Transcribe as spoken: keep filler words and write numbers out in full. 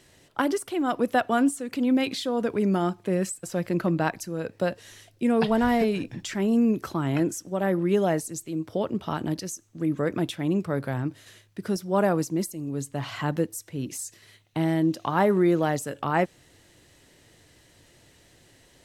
I just came up with that one, so can you make sure that we mark this so I can come back to it? But, you know, when I train clients, what I realized is the important part, and I just rewrote my training program because what I was missing was the habits piece. And I realized that I